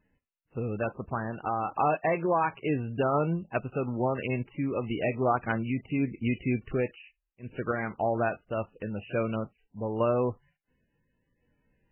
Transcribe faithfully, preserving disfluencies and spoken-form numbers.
So that's the plan. Uh, uh, Egglock is done. Episode one and two of the Egglock on YouTube, YouTube, Twitch, Instagram, all that stuff in the show notes below.